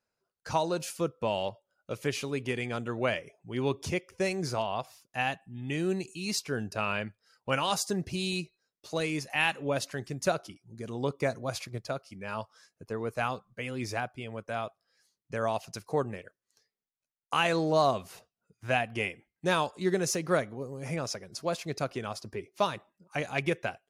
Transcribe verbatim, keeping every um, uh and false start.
college football officially getting underway. We will kick things off at noon Eastern time when Austin Peay plays at Western Kentucky. We'll get a look at Western Kentucky now that they're without Bailey Zappi and without their offensive coordinator. I love that game. Now, you're going to say, Greg, w- hang on a second. It's Western Kentucky and Austin Peay. Fine. I, I get that.